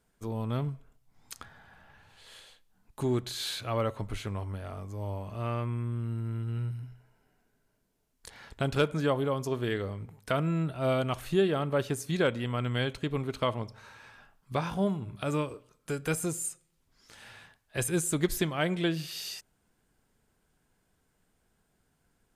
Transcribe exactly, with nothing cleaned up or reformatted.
So, ne? Gut, aber da kommt bestimmt noch mehr. So, ähm... Dann trennten sich auch wieder unsere Wege. Dann, äh, nach vier Jahren war ich jetzt wieder die, die meine Mail trieb und wir trafen uns. Warum? Also, d- das ist, es ist, du gibst ihm eigentlich